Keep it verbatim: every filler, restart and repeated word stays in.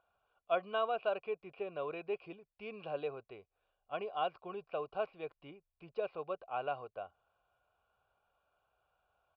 अडनावासारखे तिचे नवरे देखील तीन झाले होते आणि आज कोणी चौथाच व्यक्ती तिच्यासोबत आला होता.